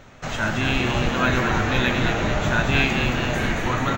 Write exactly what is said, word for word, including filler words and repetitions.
शादी के बाद जो होने लगी शादी फॉर्मल